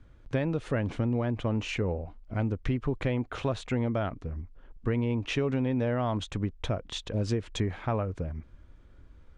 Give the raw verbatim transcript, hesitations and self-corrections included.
Then the Frenchmen went on shore, and the people came clustering about them, bringing children in their arms to be touched, as if to hallow them.